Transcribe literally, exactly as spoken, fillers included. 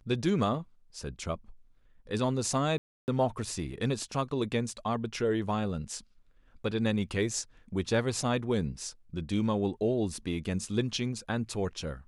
The Duma, said Trupp, is on the side of democracy in its struggle against arbitrary violence. But in any case, whichever side wins, the Duma will always be against lynchings and torture.